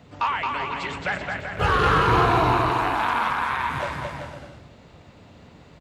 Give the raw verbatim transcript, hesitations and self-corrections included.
I know which is better.